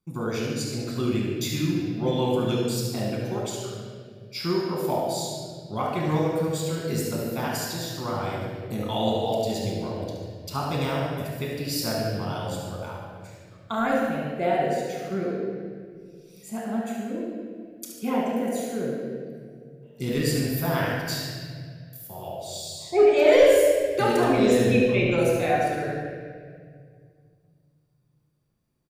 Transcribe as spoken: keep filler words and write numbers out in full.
versions, including two rollover loops and a corkscrew. True or false? Rock and Roller Coaster is the fastest ride in all of Walt Disney World, topping out at fifty-seven miles per hour. I think that is true. Is that not true? Yeah, I think that's true. It is, in fact, false. It is? Don't tell me the Speedway goes faster.